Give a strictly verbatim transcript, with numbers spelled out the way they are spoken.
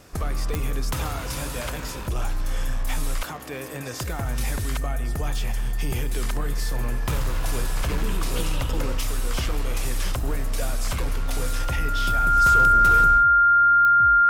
Bikes, they hit his tires, had that exit block. Helicopter in the sky and everybody watching. He hit the brakes on him, never quit. Never quit. Pull a trigger, shoulder hit, red dot, scope a quit, headshot, it's over with.